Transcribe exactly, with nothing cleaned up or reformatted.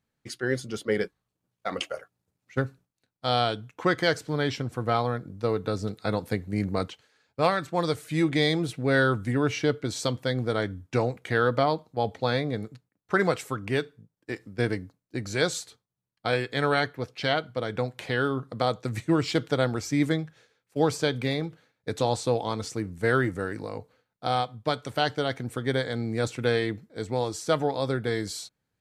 experience and just made it that much better. Sure. Uh, quick explanation for Valorant, though it doesn't, I don't think, need much. Valorant's one of the few games where viewership is something that I don't care about while playing and pretty much forget it, that it exists. I interact with chat, but I don't care about the viewership that I'm receiving for said game. It's also honestly very, very low. Uh, but the fact that I can forget it, and yesterday, as well as several other days